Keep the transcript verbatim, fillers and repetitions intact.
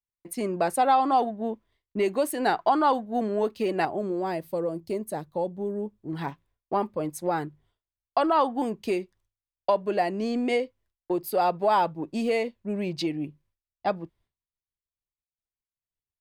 nineteen gbasara ọnụọgụgụ na-egosi na ọnụọgụgụ ụmụ nwoke na ụmụ nwaanyị fọrọ nke nta ka ọ bụrụ nha one point one. Ọnụọgụgụ nke ọ bụla n'ime otu abụọ a bụ ihe ruru ijeri, ya bụ